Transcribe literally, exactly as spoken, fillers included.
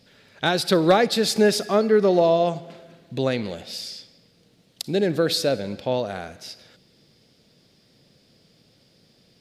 As to righteousness under the law, blameless. And then in verse seven, Paul adds,